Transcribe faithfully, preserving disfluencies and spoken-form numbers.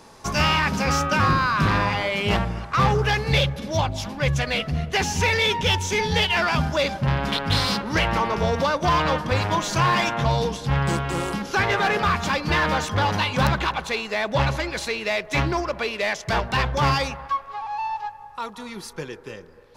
There to stay. Oh, the nitwhat's written it. The silly gets illiterate with. Written on the wall where what do people say calls. Thank you very much, I never spelt that. You have a cup of tea there, what a thing to see there. Didn't ought to be there, spelt that way. How do you spell it then?